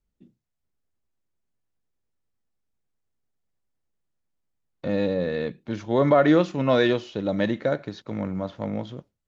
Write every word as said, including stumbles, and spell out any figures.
Eh, pues jugó en varios, uno de ellos el América, que es como el más famoso.